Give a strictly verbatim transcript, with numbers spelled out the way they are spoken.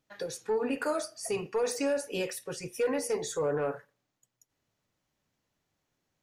actos públicos, simposios y exposiciones en su honor.